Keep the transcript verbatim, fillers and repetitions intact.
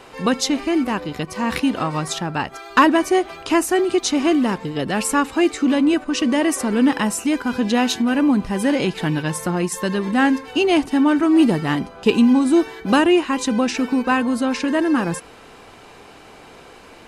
با چهل دقیقه تأخیر آغاز شود. البته کسانی که چهل دقیقه در صف‌های طولانی پشت در سالن اصلی کاخ جشنواره منتظر اکران قصه ها ایستاده بودند، این احتمال رو میدادند که این موضوع برای هرچه با شکوه برگزار شدن مراسم